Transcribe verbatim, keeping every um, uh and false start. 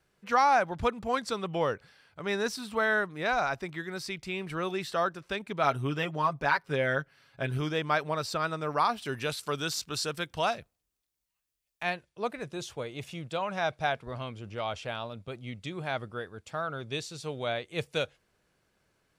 drive. We're putting points on the board. I mean, this is where, yeah, I think you're going to see teams really start to think about who they want back there and who they might want to sign on their roster just for this specific play. And look at it this way. If you don't have Patrick Mahomes or Josh Allen, but you do have a great returner, this is a way. If the